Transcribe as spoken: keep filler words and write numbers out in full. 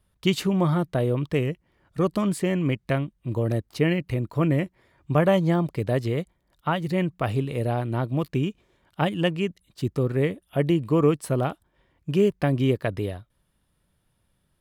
ᱠᱤᱪᱷᱩ ᱢᱟᱦᱟᱸ ᱛᱟᱭᱚᱢ ᱛᱮ ᱨᱚᱛᱚᱱ ᱥᱮᱱ ᱢᱤᱫᱴᱟᱹᱝ ᱜᱚᱰᱮᱛ ᱪᱮᱬᱮ ᱴᱷᱮᱫ ᱠᱷᱚᱱ ᱮ ᱵᱟᱰᱟᱭ ᱧᱟᱢ ᱠᱮᱫᱟ ᱡᱮ ᱟᱡᱨᱮᱱ ᱯᱟᱹᱦᱤᱞ ᱮᱨᱟ ᱱᱟᱜᱽᱢᱚᱛᱤ ᱟᱡ ᱞᱟᱹᱜᱤᱫ ᱪᱤᱛᱳᱨ ᱨᱮ ᱟᱹᱰᱤ ᱜᱚᱨᱚᱡᱽ ᱥᱟᱞᱟᱜ ᱜᱮᱭ ᱛᱟᱺᱜᱤ ᱟᱠᱟᱫᱮᱭᱟ ᱾